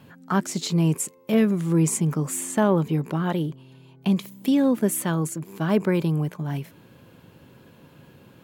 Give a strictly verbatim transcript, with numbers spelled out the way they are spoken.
oxygenates every single cell of your body, and feel the cells vibrating with life.